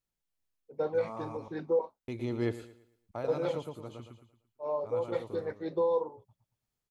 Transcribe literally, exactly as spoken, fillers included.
ده بيحكي إن في دور. يجي بيف. ده أيوة أنا بيحكي شفته ده شفته اه ده أنا بيحكي إن شفته في دور